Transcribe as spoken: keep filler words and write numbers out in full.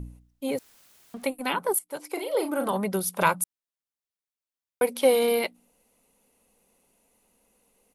Isso. Não tem nada assim, tanto que eu nem lembro o nome dos pratos. Porque